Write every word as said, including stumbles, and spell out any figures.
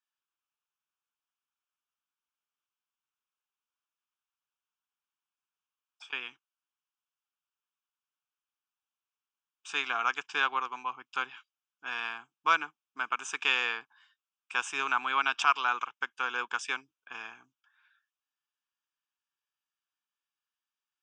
Sí, sí, la verdad que estoy de acuerdo con vos, Victoria. Eh, bueno, me parece que, que ha sido una muy buena charla al respecto de la educación. Eh,